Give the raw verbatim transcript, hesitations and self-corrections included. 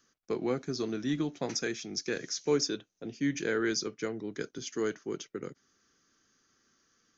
But workers on illegal plantations get exploited and huge areas of jungle get destroyed for its production.